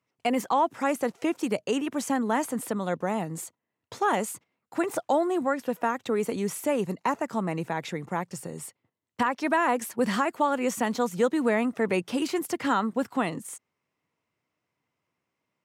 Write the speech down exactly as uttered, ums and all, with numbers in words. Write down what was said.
and is all priced at fifty to eighty percent less than similar brands. Plus, Quince only works with factories that use safe and ethical manufacturing practices. Pack your bags with high-quality essentials you'll be wearing for vacations to come with Quince.